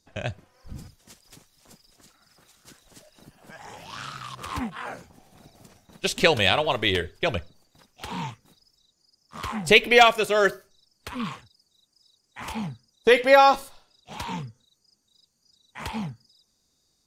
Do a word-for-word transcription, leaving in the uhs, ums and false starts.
Just kill me. I don't want to be here. Kill me. Take me off this earth. Take me off.